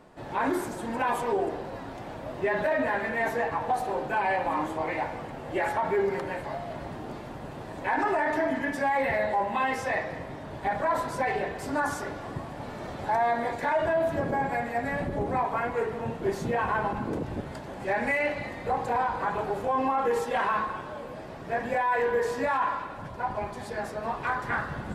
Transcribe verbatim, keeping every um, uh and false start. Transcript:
ani susumra so ya dan ya ne say apostle da e wa sori ya ya sabe wu ne mefa ana na ka bi try e on my say e bra so say ya tnase eh me kai na fi ba na ne ne obra ban we dum besia ha no ya ne doctor adokofo ma besia ha da bia ye besia na politicians no aka